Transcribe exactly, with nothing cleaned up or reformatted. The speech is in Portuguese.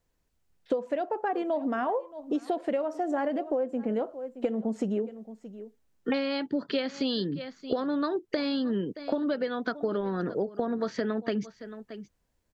Sofreu para parir normal e sofreu a cesárea depois, entendeu? Porque não conseguiu. É, porque assim, quando não tem, quando o bebê não tá coroando, ou quando você não tem